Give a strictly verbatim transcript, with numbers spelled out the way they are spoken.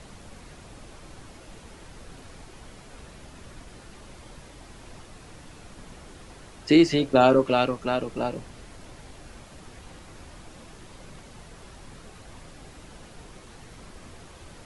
Sí, sí, claro, claro, claro, claro.